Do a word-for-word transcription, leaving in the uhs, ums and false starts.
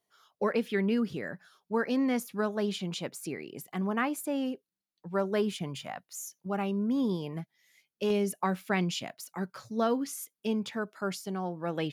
Or if you're new here, we're in this relationship series. And when I say relationships, what I mean is our friendships, our close interpersonal relationships.